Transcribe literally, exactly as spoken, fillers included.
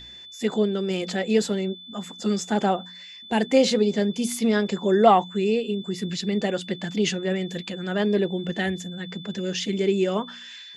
secondo me. Cioè, io sono, in, sono stata partecipe di tantissimi anche colloqui in cui semplicemente ero spettatrice, ovviamente, perché non avendo le competenze non è che potevo scegliere io,